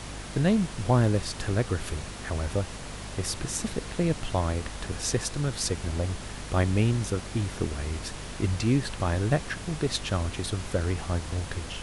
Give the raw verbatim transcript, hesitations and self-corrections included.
The name wireless telegraphy, however, is specifically applied to a system of signalling by means of ether waves induced by electrical discharges of very high voltage.